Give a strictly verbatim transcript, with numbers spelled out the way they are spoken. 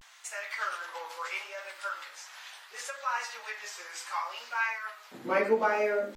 that occurred or for any other purpose. This applies to witnesses Colleen Byer, Michael Byer,